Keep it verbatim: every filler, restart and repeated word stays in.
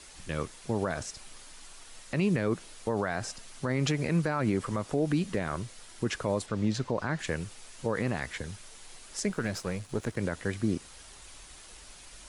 note, or rest. Any note or rest ranging in value from a full beat down, which calls for musical action or inaction, synchronously with the conductor's beat.